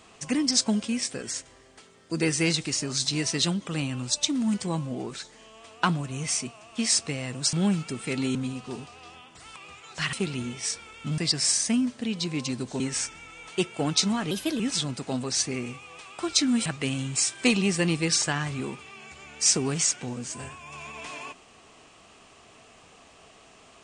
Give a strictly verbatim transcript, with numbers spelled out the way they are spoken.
grandes conquistas. O desejo que seus dias sejam plenos de muito amor. Amor esse que espero muito feliz, amigo. Para feliz, seja sempre dividido comigo e continuarei feliz junto com você. Continue parabéns, feliz aniversário, sua esposa.